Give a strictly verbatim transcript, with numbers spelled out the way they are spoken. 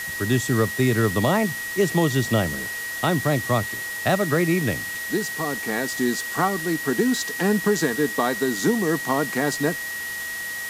Producer of Theater of the Mind is Moses Neimer. I'm Frank Proctor. Have a great evening. This podcast is proudly produced and presented by the Zoomer Podcast Network.